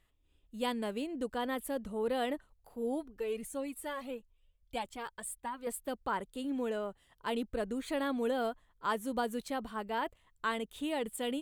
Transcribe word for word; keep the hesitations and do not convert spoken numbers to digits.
या नवीन दुकानाचं धोरण खूप गैरसोयीचं आहे. त्याच्या अस्ताव्यस्त पार्किंगमुळं आणि प्रदूषणामुळं आजूबाजूच्या भागात आणखी अडचणी